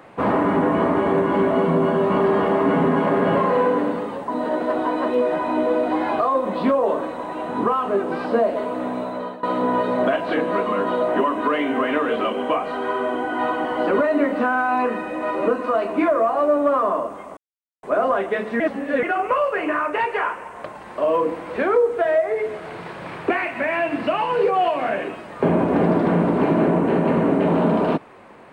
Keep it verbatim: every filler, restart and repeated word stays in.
Oh, joy! Robin said. That's it, Riddler. Your brain drainer is a bust. Surrender time. Looks like you're all alone. Well, I guess you're... You don't move me now, did ya? Oh, Two-Face! Batman's all yours!